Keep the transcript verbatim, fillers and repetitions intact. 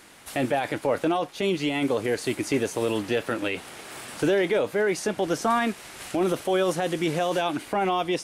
and back and forth. And I'll change the angle here so you can see this a little differently. So there you go, very simple design. One of the foils had to be held out in front, obviously.